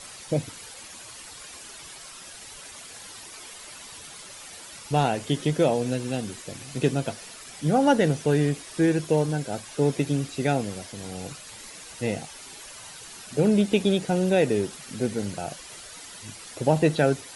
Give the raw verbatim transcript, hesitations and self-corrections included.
まあ、結局は同じなんですかね。だけどなんか、今までのそういうツールとなんか圧倒的に違うのが、その、ね、論理的に考える部分が飛ばせちゃう